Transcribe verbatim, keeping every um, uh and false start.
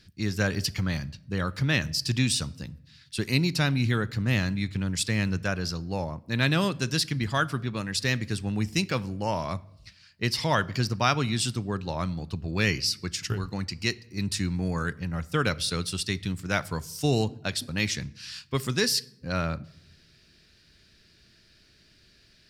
is that it's a command. They are commands to do something. So anytime you hear a command, you can understand that that is a law. And I know that this can be hard for people to understand because when we think of law, it's hard because the Bible uses the word law in multiple ways, which True. We're going to get into more in our third episode. So stay tuned for that for a full explanation. But for this uh